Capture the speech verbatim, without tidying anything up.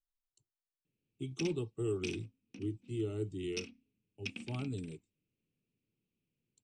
He got up early with the idea of finding it.